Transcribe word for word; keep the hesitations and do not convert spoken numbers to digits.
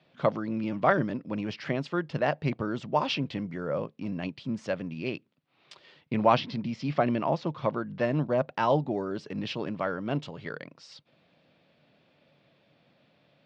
covering the environment when he was transferred to that paper's Washington bureau in nineteen seventy-eight. In Washington, D C, Feineman also covered then-Rep Al Gore's initial environmental hearings.